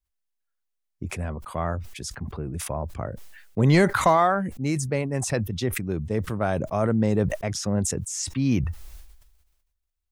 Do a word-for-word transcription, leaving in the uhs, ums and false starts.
You can have a car just completely fall apart. When your car needs maintenance, head to Jiffy Lube. They provide automotive excellence at speed.